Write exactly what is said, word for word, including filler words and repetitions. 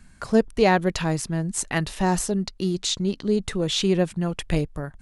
clipped the advertisements, and fastened each neatly to a sheet of notepaper.